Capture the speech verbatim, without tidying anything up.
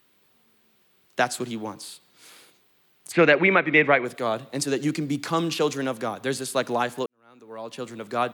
That's what he wants. So that we might be made right with God and so that you can become children of God. There's this like lie floating around that we're all children of God.